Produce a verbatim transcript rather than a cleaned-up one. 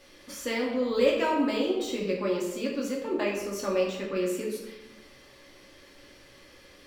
sendo legalmente reconhecidos e também socialmente reconhecidos